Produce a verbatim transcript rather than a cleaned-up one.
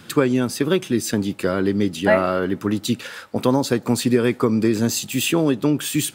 C'est vrai que les syndicats, les médias, ouais. les politiques ont tendance à être considérés comme des institutions et donc suspects